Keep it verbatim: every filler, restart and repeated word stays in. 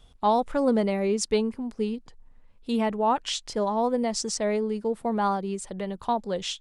All preliminaries being complete, he had watched till all the necessary legal formalities had been accomplished,